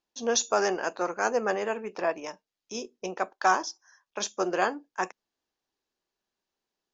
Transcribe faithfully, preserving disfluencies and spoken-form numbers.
no es poden atorgar de manera arbitrària i, en cap cas, respondran a